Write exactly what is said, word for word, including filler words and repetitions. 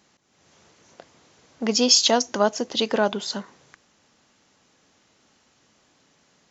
где сейчас двадцать три градуса